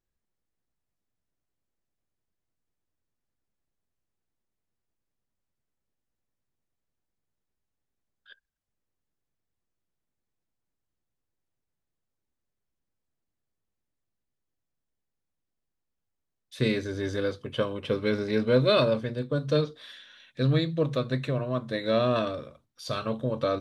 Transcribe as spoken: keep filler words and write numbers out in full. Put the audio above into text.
Sí, sí, sí, se la he escuchado muchas veces y es verdad, a fin de cuentas es muy importante que uno mantenga sano como tal